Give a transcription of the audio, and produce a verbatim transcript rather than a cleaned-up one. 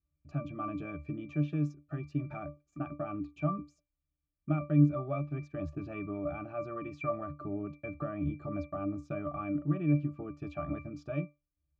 Retention Manager for nutritious, protein-packed snack brand Chomps. Matt brings a wealth of experience to the table and has a really strong record of growing e-commerce brands, so I'm really looking forward to chatting with him today.